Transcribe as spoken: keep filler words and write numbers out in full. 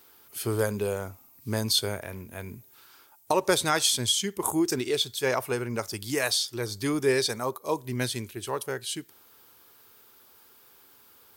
verwende mensen. En, en alle personages zijn supergoed. En de eerste twee afleveringen dacht ik, yes, let's do this. En ook, ook die mensen in het resort werken super.